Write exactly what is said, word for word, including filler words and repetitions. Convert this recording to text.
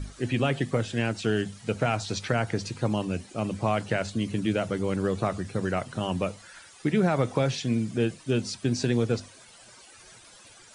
if you'd like your question answered, the fastest track is to come on the on the podcast, and you can do that by going to real talk recovery dot com. But we do have a question that, that's been sitting with us